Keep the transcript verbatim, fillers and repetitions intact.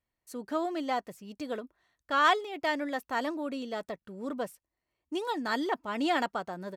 സുഖവുമില്ലാത്ത സീറ്റുകളും കാൽ നീട്ടാനുള്ള സ്ഥലം കൂടിയില്ലാത്ത ടൂർ ബസ്. നിങ്ങൾ നല്ല പണിയാണപ്പാ തന്നത്.